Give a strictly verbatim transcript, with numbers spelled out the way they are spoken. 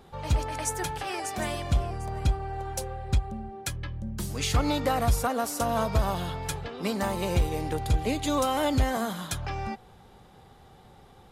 Mwishoni darasa la saba, mina yeye ndo tulijuana.